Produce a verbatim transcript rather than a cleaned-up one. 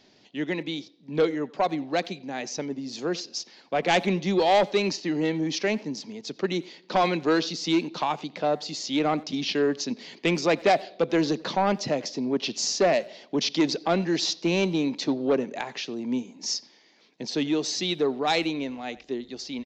You're going to be, no, you'll probably recognize some of these verses. Like, I can do all things through him who strengthens me. It's a pretty common verse. You see it in coffee cups. You see it on T-shirts and things like that. But there's a context in which it's set, which gives understanding to what it actually means. And so you'll see the writing in, like, the, you'll see an